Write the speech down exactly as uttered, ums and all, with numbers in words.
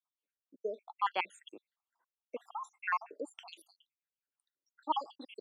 with Audacity. The first tab is Canva. Call it